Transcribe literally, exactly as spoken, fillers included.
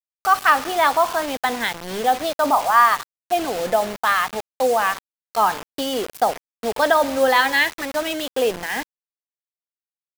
ก็คราวที่แล้วก็เคยมีปัญหานี้แล้วพี่ก็บอกว่าให้หนูดมปลาทุกตัวก่อนที่ตกหนูก็ดมดูแล้วนะมันก็ไม่มีกลิ่นนะ